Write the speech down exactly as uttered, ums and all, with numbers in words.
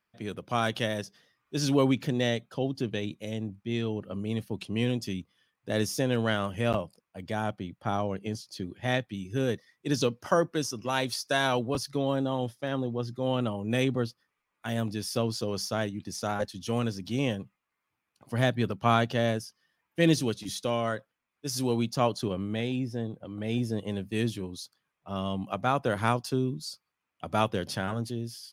Hill, the podcast. This is where we connect, cultivate, and build a meaningful community that is centered around health, Agape Power Institute, Happy Hood. It is a purpose lifestyle. What's going on, family? What's going on, neighbors? I am just so, so excited you decide to join us again for Happy Hill, the podcast. Finish what you start. This is where we talk to amazing, amazing individuals um, about their how-tos, about their challenges,